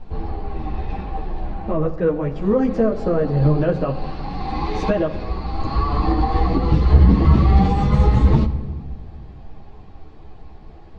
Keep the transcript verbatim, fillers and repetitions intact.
Oh, that's gonna wait right outside here. Oh, no, stop. Sped up.